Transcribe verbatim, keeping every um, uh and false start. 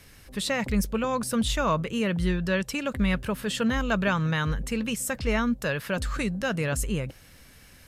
Försäkringsbolag som Köb erbjuder till och med professionella brandmän till vissa klienter för att skydda deras egen.